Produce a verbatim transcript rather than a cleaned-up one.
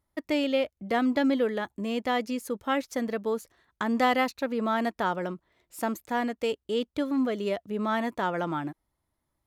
കൊൽക്കത്തയിലെ ഡംഡമിലുള്ള നേതാജി സുഭാഷ് ചന്ദ്രബോസ് അന്താരാഷ്ട്ര വിമാനത്താവളം സംസ്ഥാനത്തെ ഏറ്റവും വലിയ വിമാനത്താവളമാണ്.